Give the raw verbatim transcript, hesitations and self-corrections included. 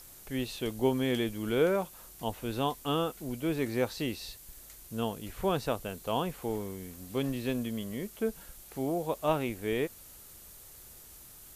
puisse gommer les douleurs en faisant un ou deux exercices. Non, il faut un certain temps, il faut une bonne dizaine de minutes pour arriver